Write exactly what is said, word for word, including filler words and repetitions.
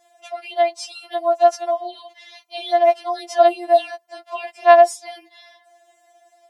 twenty nineteen, and what that's gonna hold, and I can only tell you that the podcast and